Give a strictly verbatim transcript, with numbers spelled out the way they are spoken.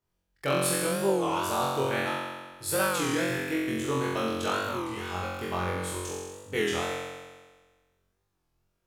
کم سے کم وہ آزاد تو ہے نا؟ ذرا چڑیا گھر کے پنجروں میں بند جانوروں کی حالت کے بارے میں سوچو، بے چارے